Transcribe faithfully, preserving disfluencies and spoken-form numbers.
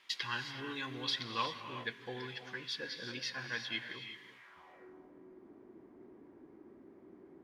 This time, William was in love with the Polish princess Elisa Radziwiłł.